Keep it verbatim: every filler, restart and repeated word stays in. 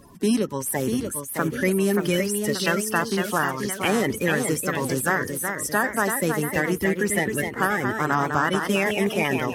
Beatable savings, Beatable from savings. premium from gifts premium to show-stopping flowers and irresistible desserts. Start by saving thirty-three percent with Prime on all body care and candles.